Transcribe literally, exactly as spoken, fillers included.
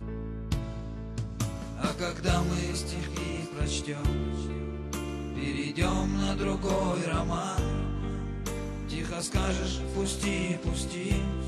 А когда мы стихи прочтем, перейдем на другой роман, тихо скажешь: пусти, пусти,